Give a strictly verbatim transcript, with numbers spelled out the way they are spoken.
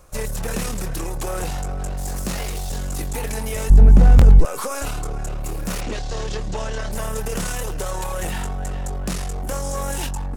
Тебя любит другой. Теперь для нее это мы самый плохой. Мне тоже больно, но выбираю долой. Долой.